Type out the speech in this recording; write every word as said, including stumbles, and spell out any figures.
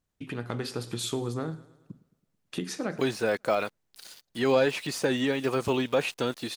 na cabeça das pessoas, né? O que que será que... Pois é, cara. E eu acho que isso aí ainda vai evoluir bastante